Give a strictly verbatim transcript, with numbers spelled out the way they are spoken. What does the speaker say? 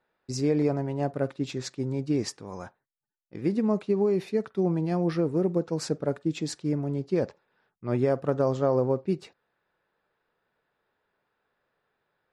Зелье на меня практически не действовало. Видимо, к его эффекту у меня уже выработался практически иммунитет, но я продолжал его пить.